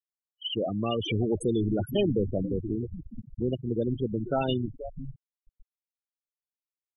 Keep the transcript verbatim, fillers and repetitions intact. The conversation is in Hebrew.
שאמר שהוא רוצה להילחם באותם בוטים, ואנחנו מגלים שבינתיים